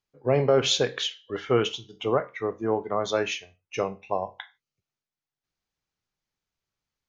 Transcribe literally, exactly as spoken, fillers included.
Rainbow Six refers to the director of the organization, John Clark.